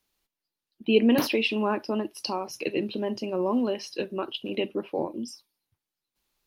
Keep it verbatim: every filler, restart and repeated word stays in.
The administration worked on its task of implementing a long list of much-needed reforms.